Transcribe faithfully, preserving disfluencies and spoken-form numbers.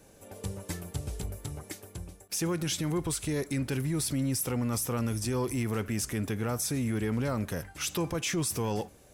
В сегодняшнем выпуске интервью с министром иностранных дел и европейской интеграции Юрием Лянко. Что почувствовал